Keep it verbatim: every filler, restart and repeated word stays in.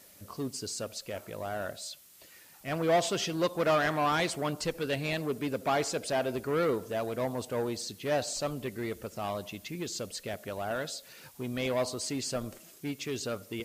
includes the subscapularis. And we also should look with our M R Is. One tip of the hand would be the biceps out of the groove. That would almost always suggest some degree of pathology to your subscapularis. We may also see some features of the